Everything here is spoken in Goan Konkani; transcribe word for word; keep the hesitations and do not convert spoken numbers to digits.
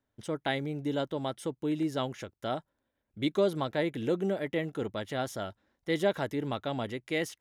जो टायमींग दिला तो मातसो पयलीं जावंक शकता? बिकॉज म्हाका एक लग्न अटॅण्ड करपाचें आसा, तेज्या खातीर म्हाका म्हाजे केंस